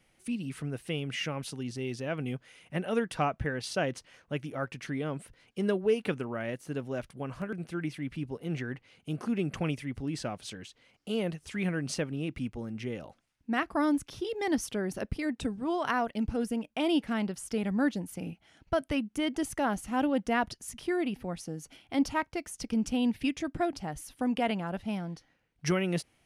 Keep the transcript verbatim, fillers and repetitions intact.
graffiti from the famed Champs-Élysées Avenue and other top Paris sites like the Arc de Triomphe in the wake of the riots that have left one hundred thirty-three people injured, including twenty-three police officers, and three hundred seventy-eight people in jail. Macron's key ministers appeared to rule out imposing any kind of state emergency, but they did discuss how to adapt security forces and tactics to contain future protests from getting out of hand. Joining us